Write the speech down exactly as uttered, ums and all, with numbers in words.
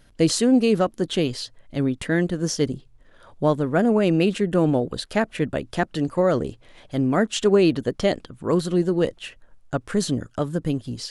They soon gave up the chase and returned to the city, while the runaway major domo was captured by Captain Coralie and marched away to the tent of Rosalie the Witch, a prisoner of the Pinkies.